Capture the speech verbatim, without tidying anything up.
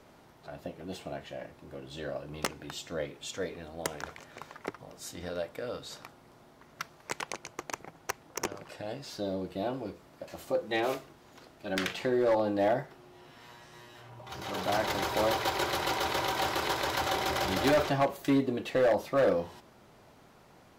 I think in this one actually I can go to zero. It means to be straight, straight in a line. Well, let's see how that goes. Okay, so again, we've got the foot down, got a material in there. Go back and forth. You do have to help feed the material through.